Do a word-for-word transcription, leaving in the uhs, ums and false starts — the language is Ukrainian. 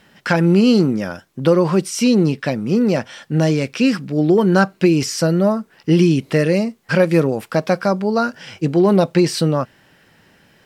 каміння, дорогоцінні каміння, на яких було написано літери, гравіровка така була, і було написано